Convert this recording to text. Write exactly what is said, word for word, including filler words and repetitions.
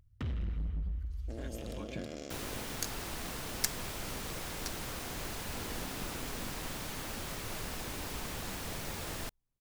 That's the butcher.